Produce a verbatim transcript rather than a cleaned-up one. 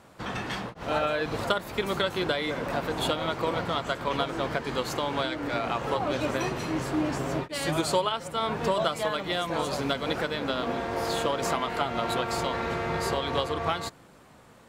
دختر فکر میکنه که در این کافه دوشنبه من کار میکنم، تا کار نمیکنم کتی دوستان با یک افراد میخوریم. سی و دو ساله هستم، تا ده سالگی هم زندگانی کردیم در شهر سمرقند در ازبکستان. سال دو هزار و پنج